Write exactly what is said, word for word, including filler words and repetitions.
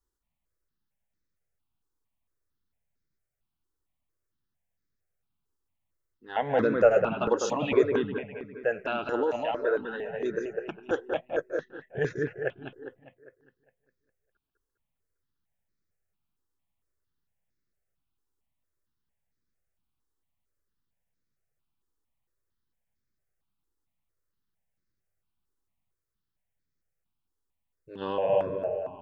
يا عم ده انت ده انت برشلوني جدا، ده انت خلاص يا عم، ده انت ايه ده؟ اه